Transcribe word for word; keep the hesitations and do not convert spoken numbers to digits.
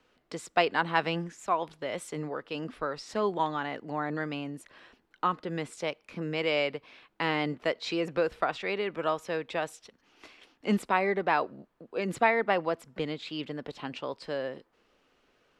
Despite not having solved this and working for so long on it, Lauren remains optimistic, committed, and that she is both frustrated but also just inspired about inspired by what's been achieved and the potential to